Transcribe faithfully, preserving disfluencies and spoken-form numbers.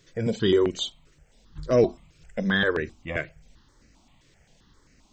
In the fields. Oh, and Mary. Yeah.